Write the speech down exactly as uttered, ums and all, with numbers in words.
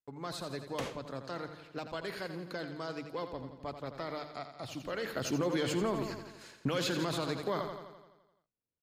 más adecuados para tratar la pareja, nunca el más adecuado para, para tratar a, a, a su pareja, a su novio, a su novia. No es el más adecuado.